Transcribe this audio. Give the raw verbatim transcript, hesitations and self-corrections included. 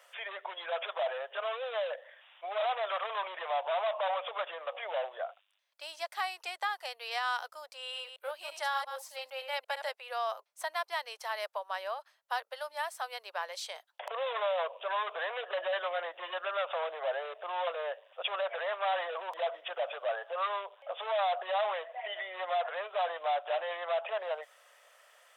စီရီကိုကြီးတာဖြစ်ပါတယ်ကျွန်တော်တို့ရဲ့မူဝါဒနဲ့လွတ်ထုံးလုံးလေးတွေမှာဘာမှပါဝင်ဆုတ်ဖက်ခြင်းမပြုပါဘူးဗျဒီရခိုင်ဒေသခံတွေကအခုဒီရိုဟင်ဂျာမွတ်စလင်တွေနဲ့ပတ်သက်ပြီးတော့ဆန္ဒပြနေကြတဲ့ပုံမှာရောဘယ်လိုများဆောင်ရွက်နေပါလဲရှင်သူတို့တော့ကျွန်တော်တို့သတင်းနဲ့ကြားကြားလုပ်ငန်းတွေကျေကျေပြတ်ပြတ်ဆောင်ရွက်နေပါတယ်သူတို့ကလည်းအချို့လည်းသတင်းမှားတွေအခုပြပြီးဖြစ်တာဖြစ်ပါတယ်ကျွန်တော်တို့အစိုးရတရားဝင် တီဗီ တွေမှာသတင်းစာတွေမှာဂျာနယ်တွေမှာထည့်နေရတယ်